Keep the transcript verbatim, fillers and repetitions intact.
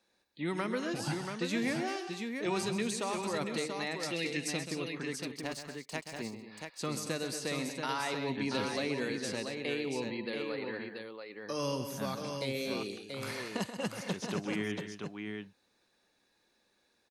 Do you remember this? Do you remember did you hear that? Did you hear? It was a new software update, and they accidentally did something with predictive texting. So instead of saying "I will be there later," it said "A will be there later." Oh fuck! A. It's just a weird. Just a weird.